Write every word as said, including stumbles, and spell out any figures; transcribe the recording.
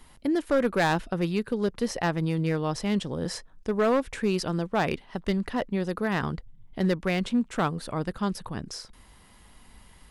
In the photograph of a eucalyptus avenue near Los Angeles, the row of trees on the right have been cut near the ground, and the branching trunks are the consequence.